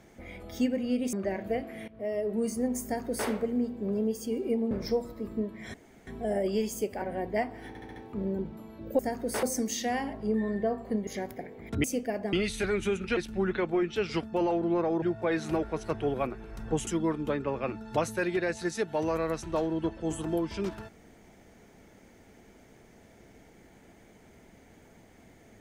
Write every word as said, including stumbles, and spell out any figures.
Кейбір ересімдарды өзінің статусын білмейтін, немесе иммун жоқ дейтін ересек арғада статус қосымша иммундау күнді жатыр. Министрдің сөзінше, республика бойынша жұқпалы аурулар ауру пайызы науқасқа толғаны, қос шөгердің дайындалған. Бас дәрігер әсіресе балалар арасында ауруды қоздырмау үшін